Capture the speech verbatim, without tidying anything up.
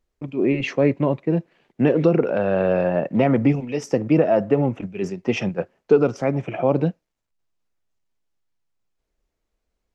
برضه ايه شويه نقط كده نقدر آه نعمل بيهم لستة كبيره اقدمهم في البرزنتيشن ده. تقدر تساعدني في الحوار ده؟